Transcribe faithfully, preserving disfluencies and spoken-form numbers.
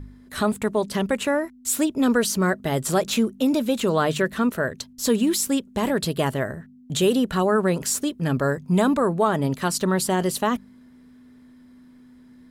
Comfortable temperature? Sleep Number Smart Beds let you individualize your comfort so you sleep better together. J D Power ranks Sleep Number number one in customer satisfaction.